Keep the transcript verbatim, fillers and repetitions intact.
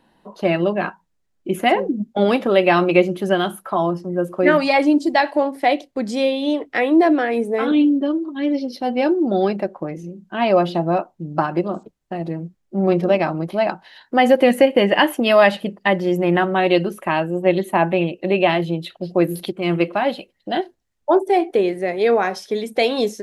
qualquer lugar. Isso é Sim. muito legal, amiga, a gente usando as costas, as Não, coisas. e a gente dá com fé que podia ir ainda mais, né? Ainda mais, a gente fazia muita coisa. Ah, eu achava Babilônia, sério. Muito legal, muito legal. Mas eu tenho certeza, assim, eu acho que a Disney, na maioria dos casos, eles sabem ligar a gente com coisas que têm a ver com a gente, né? Com certeza, eu acho que eles têm isso.